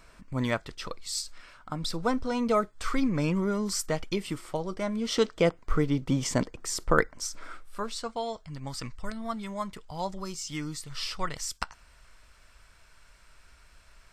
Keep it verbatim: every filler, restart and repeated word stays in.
when you have the choice. Um, so when playing, there are three main rules that if you follow them, you should get pretty decent experience. First of all, and the most important one, you want to always use the shortest path.